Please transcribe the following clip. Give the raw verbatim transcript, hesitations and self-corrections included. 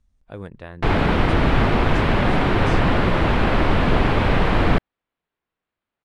I went down.